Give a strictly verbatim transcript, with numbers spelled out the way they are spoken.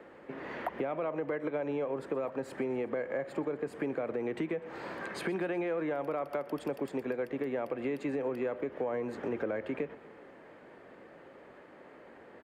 यहाँ पर आपने बेल्ट लगानी है और उसके बाद आपने स्पिन ये एक्स टू करके स्पिन कर देंगे, ठीक है। स्पिन करेंगे और यहाँ पर आपका कुछ ना कुछ निकलेगा, ठीक है। यहाँ पर ये चीज़ें और ये आपके कॉइन्स निकल आए, ठीक है।